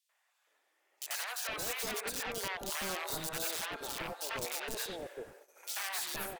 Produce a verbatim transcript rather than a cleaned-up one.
And as they leave the temple grounds, the disciples were glad, and asked him,